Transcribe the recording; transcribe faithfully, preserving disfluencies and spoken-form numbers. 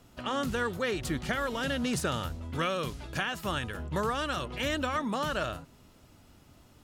On their way to Carolina Nissan. Rogue, Pathfinder, Murano, and Armada.